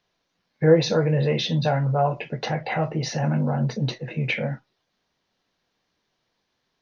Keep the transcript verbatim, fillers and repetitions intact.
Various organizations are involved to protect healthy salmon runs into the future.